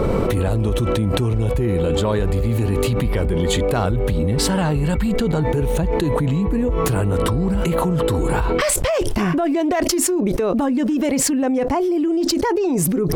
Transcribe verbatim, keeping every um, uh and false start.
Tirando tutti intorno a te la gioia di vivere tipica delle città alpine, sarai rapito dal perfetto equilibrio tra natura e cultura. Aspetta! Voglio andarci subito! Voglio vivere sulla mia pelle l'unicità di Innsbruck!